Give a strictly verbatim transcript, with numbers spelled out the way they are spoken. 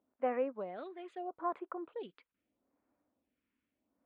Very well, they sew a party complete.